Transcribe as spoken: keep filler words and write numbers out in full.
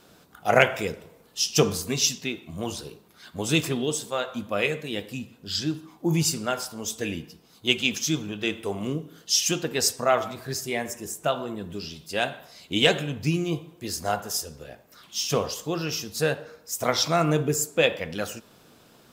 ракету, щоб знищити музей. Музей філософа і поета, який жив у вісімнадцятому столітті, який вчив людей тому, що таке справжнє християнське ставлення до життя і як людині пізнати себе. Що ж, схоже, що це страшна небезпека для сучасності.